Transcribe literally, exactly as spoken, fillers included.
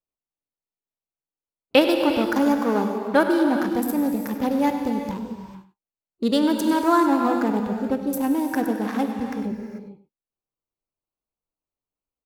エリコとカヤ子はロビーの片隅で語り合っていた。入り口のドアの方から時々寒い風が入ってくる。